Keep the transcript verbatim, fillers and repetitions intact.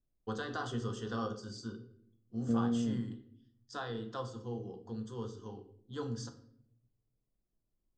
我在大学所学到的知识，无法嗯，去在到时候我工作的时候用上。